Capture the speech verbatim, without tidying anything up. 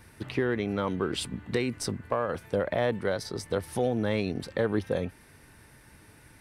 Security numbers, dates of birth, their addresses, their full names, everything.